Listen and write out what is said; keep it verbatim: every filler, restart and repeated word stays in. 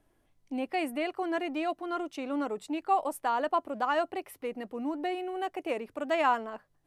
Nekaj izdelkov naredijo po naročilu naročnikov, ostale pa prodajo prek spletne ponudbe in v nekaterih prodajalnah.